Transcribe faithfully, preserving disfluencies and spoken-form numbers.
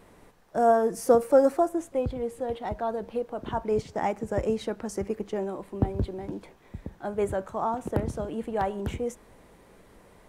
Uh, so for the first stage research, I got a paper published at the Asia Pacific Journal of Management uh, with a co-author. So if you are interested,